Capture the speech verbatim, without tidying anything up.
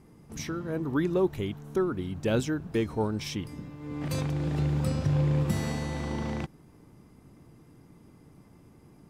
Capture and relocate thirty desert bighorn sheep.